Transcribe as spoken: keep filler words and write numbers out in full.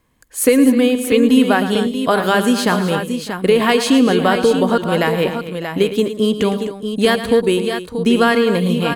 سندھ میں پنڈی واہی اور غازی شاہ میں رہائشی ملبہ تو بہت ملا ہے، لیکن اینٹوں یا تھوبے دیواریں نہیں ہیں۔